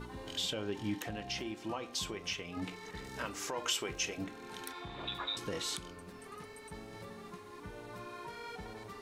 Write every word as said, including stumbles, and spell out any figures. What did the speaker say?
so that you can achieve light switching and frog switching. This.